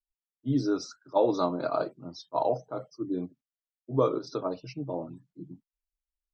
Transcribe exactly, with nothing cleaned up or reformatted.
Dieses grausame Ereignis war Auftakt zu den Oberösterreichischen Bauernkriegen.